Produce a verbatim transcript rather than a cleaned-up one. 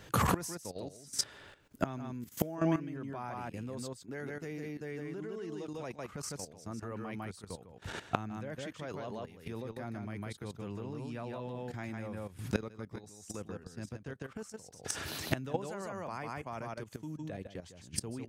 crystals um, form in your body, and those, they're, they, they literally look like crystals under a microscope. Um, they're actually quite lovely. If you look on a microscope, they're little yellow kind of, they look like little slivers, but they're crystals. And those are a byproduct of food digestion. So we